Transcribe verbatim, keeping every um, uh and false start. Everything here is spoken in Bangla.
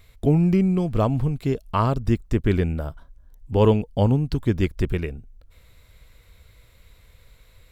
কৌণ্ডিন্য ব্রাহ্মণকে আর দেখতে পেলেন না, বরং অনন্তকে দেখতে পেলেন।